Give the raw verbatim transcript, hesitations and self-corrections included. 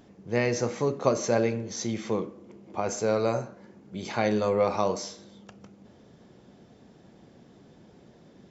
there is a food court selling Seafood Paella behind Laurel's house